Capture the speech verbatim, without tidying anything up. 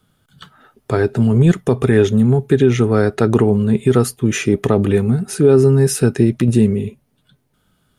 Поэтому мир по-прежнему переживает огромные и растущие проблемы, связанные с этой эпидемией.